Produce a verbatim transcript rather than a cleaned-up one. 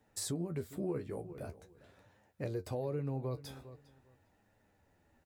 så du får jobbet? Eller tar du något